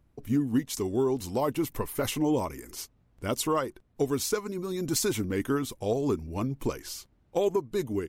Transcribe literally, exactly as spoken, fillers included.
You reach the world's largest professional audience. That's right. Over seventy million decision makers all in one place. All the big wigs